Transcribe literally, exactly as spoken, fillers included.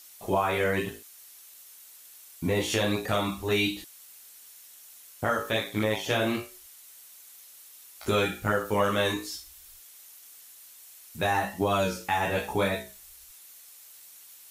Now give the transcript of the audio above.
acquired. Mission complete. Perfect mission. Good performance. That was adequate.